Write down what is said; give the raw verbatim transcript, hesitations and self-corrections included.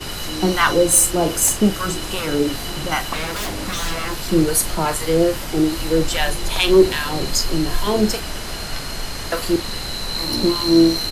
And that was like super scary, that all that time he was positive and we were just hanging out in the home together. So he